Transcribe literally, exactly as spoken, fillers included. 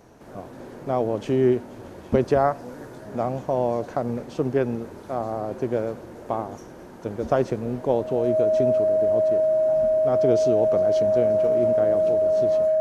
好，那我去回家，然后看顺便啊、呃、这个把整个灾情能够做一个清楚的了解。那这个是我本来行政院就应该要做的事情。